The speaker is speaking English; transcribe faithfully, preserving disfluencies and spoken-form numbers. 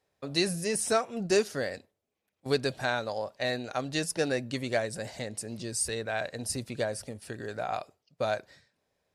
This is something different with the panel, and I'm just gonna give you guys a hint and just say that and see if you guys can figure it out. But